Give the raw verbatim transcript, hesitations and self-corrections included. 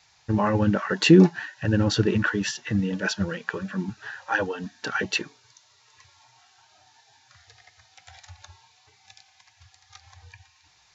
from R one to R two, and then also the increase in the investment rate going from I one to I two.